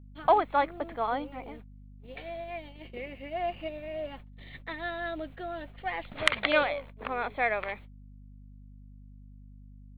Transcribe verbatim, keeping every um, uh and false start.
Oh, it's like what's going right now. Yeah, I'm gonna crash the. You know what? Hold on, I'll start over.